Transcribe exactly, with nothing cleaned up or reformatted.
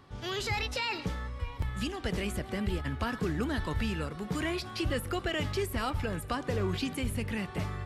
Un șoricel! Vino pe trei septembrie în Parcul Lumea Copiilor București și descoperă ce se află în spatele ușiței secrete.